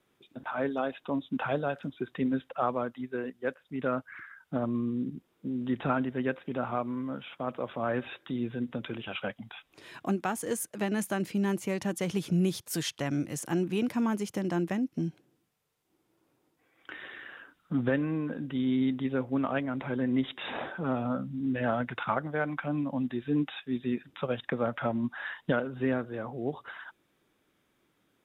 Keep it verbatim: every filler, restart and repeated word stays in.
eine Teilleistungs-, ein Teilleistungssystem ist, aber diese jetzt wieder, ähm, die Zahlen, die wir jetzt wieder haben, schwarz auf weiß, die sind natürlich erschreckend. Und was ist, wenn es dann finanziell tatsächlich nicht zu stemmen ist? An wen kann man sich denn dann wenden? Wenn die, diese hohen Eigenanteile nicht äh, mehr getragen werden können, und die sind, wie Sie zu Recht gesagt haben, ja sehr, sehr hoch,